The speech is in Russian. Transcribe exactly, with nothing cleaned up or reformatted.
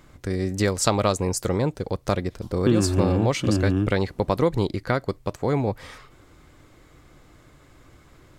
Ты делал самые разные инструменты, от таргета до рилсов. Mm-hmm. Можешь mm-hmm. рассказать про них поподробнее, и как, вот, по-твоему,